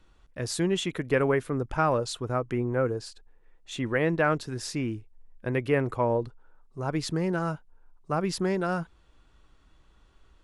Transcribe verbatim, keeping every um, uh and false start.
As soon as she could get away from the palace without being noticed, she ran down to the sea and again called, "Labismena, Labismena."